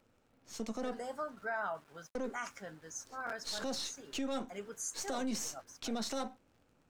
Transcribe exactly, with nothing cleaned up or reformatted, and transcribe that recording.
外からしかしきゅうばんスターニス来ました。